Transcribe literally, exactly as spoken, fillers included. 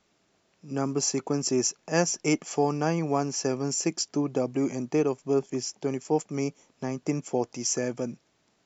Number Sequence is S eight four nine one seven six two W and date of birth is twenty fourth May nineteen forty seven